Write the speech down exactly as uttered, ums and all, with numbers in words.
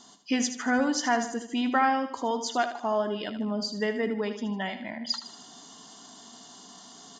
His prose has the febrile, cold-sweat quality of the most vivid waking nightmares.